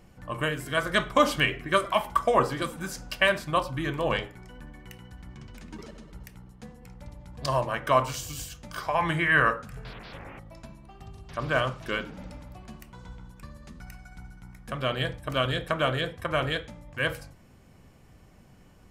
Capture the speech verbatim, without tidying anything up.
Oh great, it's the guys that can push me! Because, of course, because this can't not be annoying. Oh my god, just, just come here! Come down, good. Come down here, come down here, come down here, come down here. Lift.